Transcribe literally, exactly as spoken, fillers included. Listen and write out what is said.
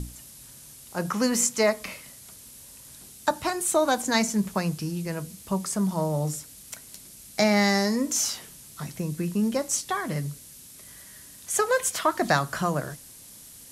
a glue stick, a pencil that's nice and pointy. You're going to poke some holes, and I think we can get started. So let's talk about color.